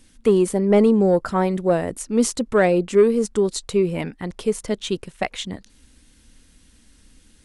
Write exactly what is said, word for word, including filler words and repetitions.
These and many more kind words, Mister Bray drew his daughter to him and kissed her cheek affectionately.